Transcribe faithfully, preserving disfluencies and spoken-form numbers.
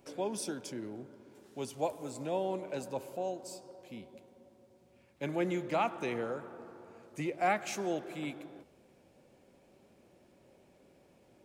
Closer to was what was known as the false peak. And when you got there, the actual peak